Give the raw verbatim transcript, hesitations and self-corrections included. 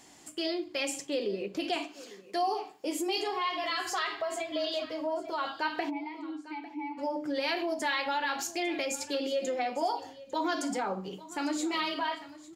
Skill test के लिए, ठीक है। तो इसमें जो है अगर आप साठ परसेंट ले लेते हो तो आपका पहला जो स्टेप है वो क्लियर हो जाएगा और आप स्किल टेस्ट के लिए जो है वो पहुंच जाओगे। समझ में आई बात?